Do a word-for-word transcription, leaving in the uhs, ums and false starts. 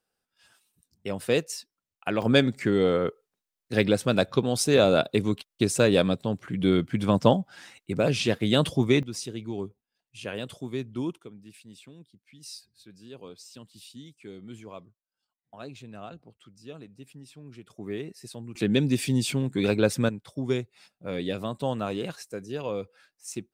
Et en fait, alors même que euh, Greg Glassman a commencé à évoquer ça il y a maintenant plus de, plus de vingt ans, et ben, j'ai rien trouvé d'aussi rigoureux. J'ai rien trouvé d'autre comme définition qui puisse se dire euh, scientifique, euh, mesurable. En règle générale, pour tout dire, les définitions que j'ai trouvées, c'est sans doute les mêmes définitions que Greg Glassman trouvait euh, il y a vingt ans en arrière, c'est-à-dire euh, c'est